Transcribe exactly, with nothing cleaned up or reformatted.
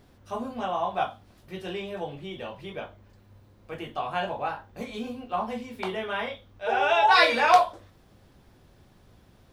เขาเพิ่งมาร้องแบบฟีเจอริ่งให้วงพี่เดี๋ยวพี่แบบไปติดต่อให้แล้วบอกว่าเฮ้ยอิงร้องให้พี่ฟรีได้ไหมเออได้แล้ว